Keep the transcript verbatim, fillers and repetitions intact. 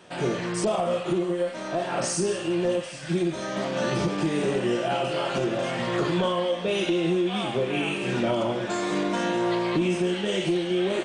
Start a career and I was sitting next to you, looking in your eyes like that. Come on baby, who you waiting on? He's been making you wait.